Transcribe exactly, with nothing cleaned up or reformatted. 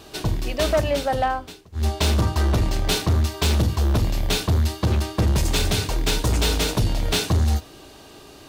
ಇದು ಬರ್ಲಿಲ್ವಲ್ಲ.